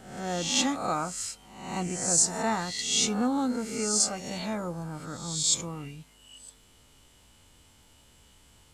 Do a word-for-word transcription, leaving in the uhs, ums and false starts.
uh, check off, and because of that, she no longer feels like the heroine of her own story.